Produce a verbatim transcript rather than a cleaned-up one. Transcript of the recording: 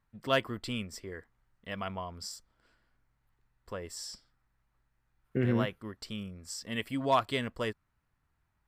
like routines here at my mom's place. Mm-hmm. They like routines. And if you walk in a place